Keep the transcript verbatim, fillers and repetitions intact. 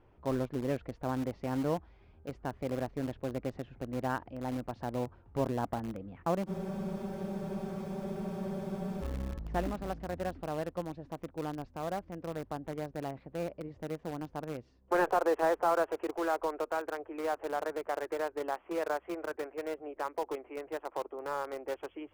con los libreros que estaban deseando esta celebración después de que se suspendiera el año pasado por la pandemia. Ahora salimos a las carreteras para ver cómo se está circulando hasta ahora. Centro de pantallas de la E G T, Eris Cerezo, buenas tardes. Buenas tardes. A esta hora se circula con total tranquilidad en la red de carreteras de la Sierra, sin retenciones ni tampoco incidencias, afortunadamente. Eso sí,